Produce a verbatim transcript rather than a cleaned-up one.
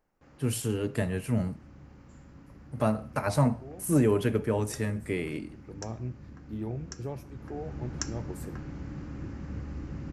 就是感觉这种把打上Pico, 自由这个标签给，Diplomaten Guillaume, Georges Picot und Pierre Rosset.